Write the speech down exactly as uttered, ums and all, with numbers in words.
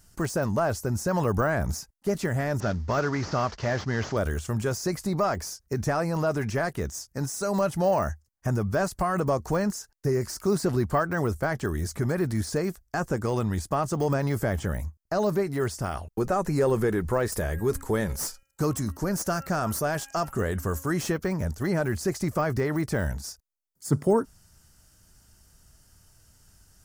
percent less than similar brands. Get your hands on buttery soft cashmere sweaters from just sixty bucks, Italian leather jackets, and so much more. And the best part about Quince, they exclusively partner with factories committed to safe, ethical, and responsible manufacturing. Elevate your style without the elevated price tag with Quince. Go to quince.com slash upgrade for free shipping and three sixty-five day returns. Support